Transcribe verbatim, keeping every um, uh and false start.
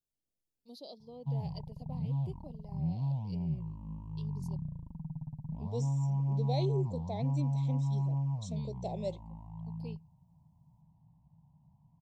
ما شاء الله، ده ده تبع عيلتِك والّا آمم إيه بالضبط؟ بُصّي، دبي كنت عندي امتحان فيها عشان إمم، كنت American. أوكي.